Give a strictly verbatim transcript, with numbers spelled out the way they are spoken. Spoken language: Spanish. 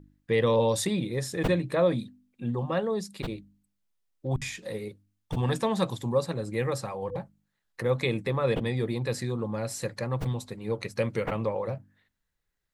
Pero sí, es, es delicado y lo malo es que, ush, eh, como no estamos acostumbrados a las guerras ahora, creo que el tema del Medio Oriente ha sido lo más cercano que hemos tenido, que está empeorando ahora.